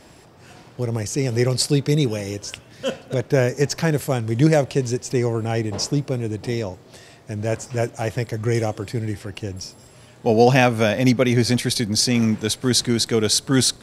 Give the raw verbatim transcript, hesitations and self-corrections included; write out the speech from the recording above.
What am I saying? They don't sleep anyway. It's, but uh, it's kind of fun. We do have kids that stay overnight and sleep under the tail, and that's that I think a great opportunity for kids. Well, we'll have uh, anybody who's interested in seeing the Spruce Goose go to spruce